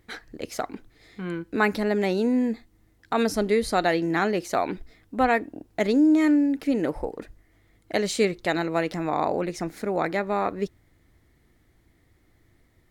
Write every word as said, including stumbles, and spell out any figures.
liksom. Mm. Man kan lämna in, ja men som du sa där innan liksom, bara ring en kvinnojour eller kyrkan eller vad det kan vara och liksom fråga vad vi...